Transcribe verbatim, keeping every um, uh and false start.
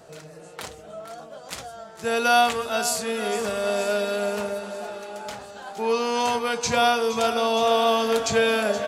دلم اسیره غروب کربلا که